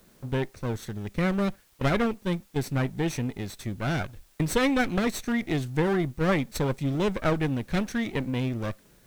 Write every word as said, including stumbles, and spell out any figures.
a bit closer to the camera, but I don't think this night vision is too bad. In saying that, my street is very bright, so if you live out in the country, it may look